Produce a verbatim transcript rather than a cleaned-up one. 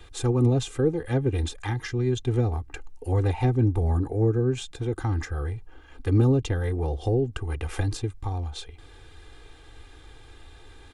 So unless further evidence actually is developed, or the heaven-born orders to the contrary, the military will hold to a defensive policy.